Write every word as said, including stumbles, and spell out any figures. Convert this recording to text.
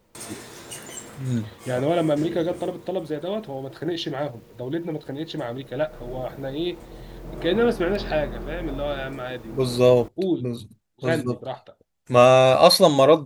امم. يعني هو لما امريكا جت طلبت طلب زي دوت، هو ما اتخانقش معاهم، دولتنا ما اتخانقتش مع امريكا، لا هو احنا ايه، كأننا ما سمعناش حاجه، فاهم اللي هو يا عم عادي، بالظبط. قول، بز- غني بالظبط. براحتك. ما اصلا ما رد